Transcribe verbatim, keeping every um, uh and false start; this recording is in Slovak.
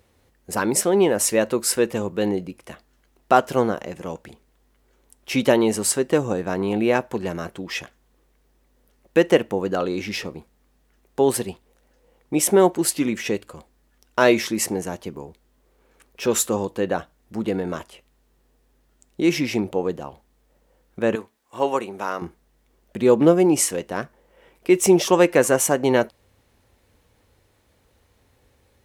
Zamyslenie na sviatok svätého Benedikta, patrona Európy. Čítanie zo svätého Evanjelia podľa Matúša. Peter povedal Ježišovi: Pozri, my sme opustili všetko a išli sme za tebou. Čo z toho teda budeme mať? Ježiš im povedal: Veru, hovorím vám, pri obnovení sveta, keď syn človeka zasadne na